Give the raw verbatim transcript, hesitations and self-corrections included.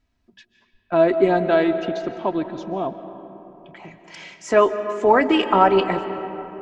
Uh, and I teach the public as well. Okay. So for the audience,